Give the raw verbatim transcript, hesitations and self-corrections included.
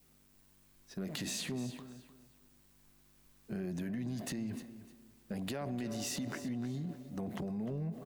C'est la question euh, de l'unité. Garde mes disciples unis dans ton nom,